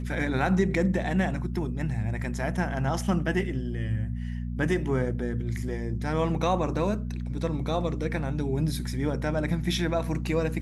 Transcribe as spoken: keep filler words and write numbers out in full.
فالالعاب دي بجد انا انا كنت مدمنها. انا كان ساعتها انا اصلا بادئ ال بادئ ب- ب- بال- بتاع اللي هو المجعبر دوت الكمبيوتر المجعبر ده، كان عنده ويندوز اكس بي وقتها بقى، لا كان في شاشه بقى فور كيه ولا في